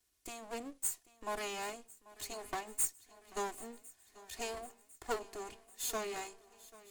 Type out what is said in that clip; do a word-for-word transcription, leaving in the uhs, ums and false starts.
diwynt, moreau, rhywfaint, ddwfn, rhyw, powdwr, sioeau.